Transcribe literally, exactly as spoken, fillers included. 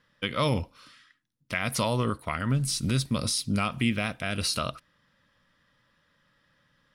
Like, oh, that's all the requirements? This must not be that bad of stuff.